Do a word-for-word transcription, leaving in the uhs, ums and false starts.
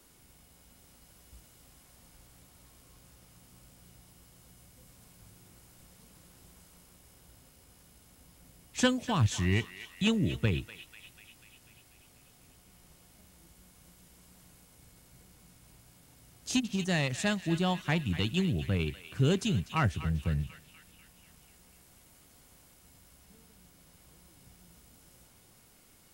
生化时鹦鹉背。栖息在珊瑚礁海底的鹦鹉背壳径二十公分，